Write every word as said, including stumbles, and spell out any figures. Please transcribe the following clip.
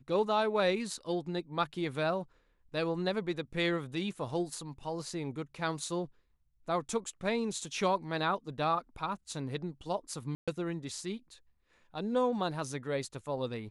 Go thy ways, old Nick Machiavel. There will never be the peer of thee for wholesome policy and good counsel. Thou tookst pains to chalk men out the dark paths and hidden plots of murder and deceit, and no man has the grace to follow thee.